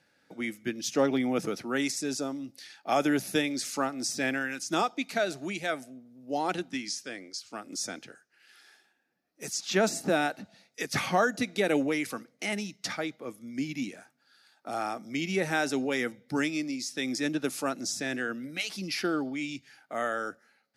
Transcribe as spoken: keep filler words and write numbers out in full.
we've been struggling with, with racism, other things front and center. And it's not because we have wanted these things front and center. It's just that it's hard to get away from any type of media. Uh, media has a way of bringing these things into the front and center, making sure we are